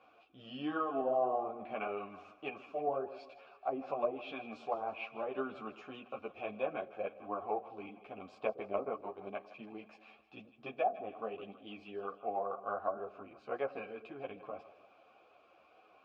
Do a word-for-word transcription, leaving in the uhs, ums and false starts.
year-long kind of enforced isolation slash writer's retreat of the pandemic that we're hopefully kind of stepping out of over the next few weeks, did, did that make writing easier or, or harder for you? So I guess a, a two-headed question.